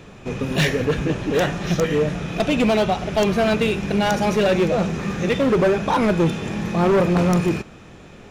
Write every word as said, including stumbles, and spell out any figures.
Tunggu aja deh. Ya, oke okay. Tapi gimana Pak, kalau misalnya nanti kena sanksi lagi Pak? Ini kan udah banyak banget tuh pengaruh kena sanksi.